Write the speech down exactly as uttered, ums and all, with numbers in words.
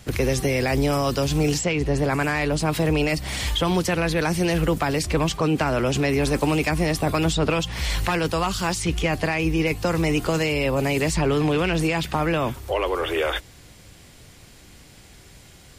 Porque desde el año dos mil seis, desde la manada de los Sanfermines, son muchas las violaciones grupales que hemos contado los medios de comunicación. Está con nosotros Pablo Tobajas, psiquiatra y director médico de Bonaire Salud. Muy buenos días, Pablo. Hola, buenos días.